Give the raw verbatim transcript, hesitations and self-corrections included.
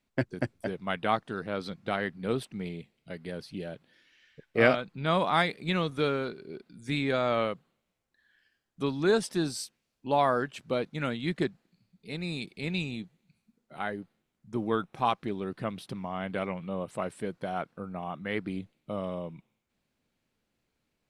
that, that my doctor hasn't diagnosed me, I guess, yet. Yeah. Uh, no, I, you know, the, the, uh, the list is large, but, you know, you could, any, any, I, the word popular comes to mind. I don't know if I fit that or not, maybe. Um,